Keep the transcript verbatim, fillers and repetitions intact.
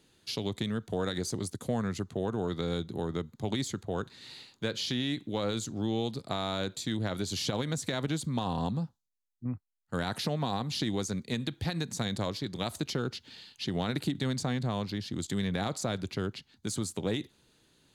looking report, I guess it was the coroner's report or the or the police report, that she was ruled uh, to have, this is Shelley Miscavige's mom, mm. her actual mom. She was an independent Scientologist. She had left the church. She wanted to keep doing Scientology. She was doing it outside the church. This was the late